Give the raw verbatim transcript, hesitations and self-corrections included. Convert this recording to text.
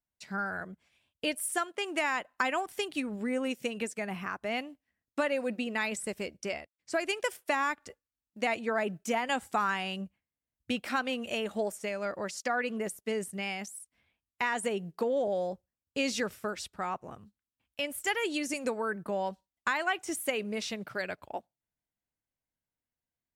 term. It's something that I don't think you really think is going to happen, but it would be nice if it did. So I think the fact that you're identifying becoming a wholesaler or starting this business as a goal is your first problem. Instead of using the word goal, I like to say mission critical.